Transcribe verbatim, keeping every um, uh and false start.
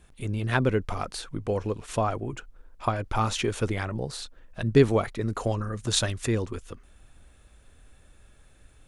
In the inhabited parts, we bought a little firewood, hired pasture for the animals, and bivouacked in the corner of the same field with them.